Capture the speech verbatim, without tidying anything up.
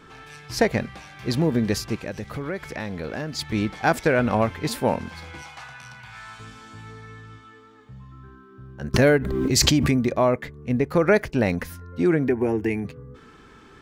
Second is moving the stick at the correct angle and speed after an arc is formed. And third is keeping the arc in the correct length during the welding.